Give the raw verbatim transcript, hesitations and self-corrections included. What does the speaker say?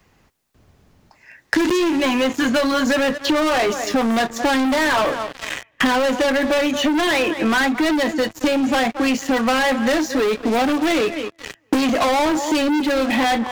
Good evening, this is Elizabeth Joyce from Let's Find Out. How is everybody tonight? My goodness, it seems like we survived this week. What a week. We all seem to have had